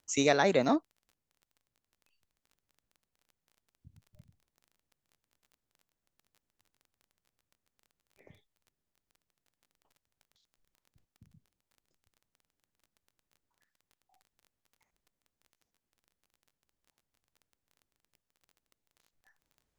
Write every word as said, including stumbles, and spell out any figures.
Sigue al aire, ¿no?